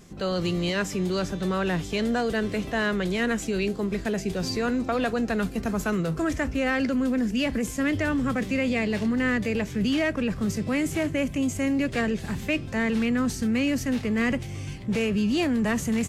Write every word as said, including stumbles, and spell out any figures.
Dignidad sin duda se ha tomado la agenda durante esta mañana, ha sido bien compleja la situación. Paula, cuéntanos qué está pasando. ¿Cómo estás, Piedad Aldo? Muy buenos días. Precisamente vamos a partir allá en la comuna de La Florida con las consecuencias de este incendio que afecta al menos medio centenar de viviendas en